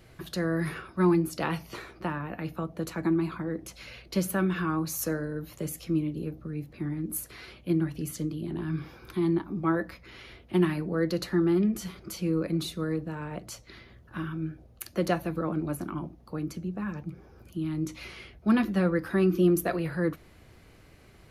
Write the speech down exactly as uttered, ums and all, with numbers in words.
After Rowan's death, that I felt the tug on my heart to somehow serve this community of bereaved parents in Northeast Indiana. And Mark and I were determined to ensure that um, the death of Rowan wasn't all going to be bad. And one of the recurring themes that we heard